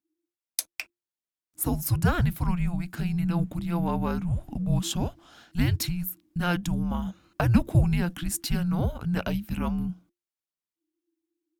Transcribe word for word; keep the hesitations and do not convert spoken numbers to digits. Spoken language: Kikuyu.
South Sudan nĩ bũrũri ũĩkaine na ũkũria wa waru, mboco, lentils na ndũma. Andũ kũu nĩ Akristiano na Aithĩramu.